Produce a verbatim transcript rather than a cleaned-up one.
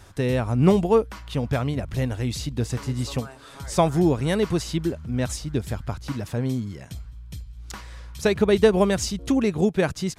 supporters nombreux qui ont permis la pleine réussite de cette édition. Sans vous, rien n'est possible. Merci de faire partie de la famille. Psycho by Dub remercie tous les groupes et artistes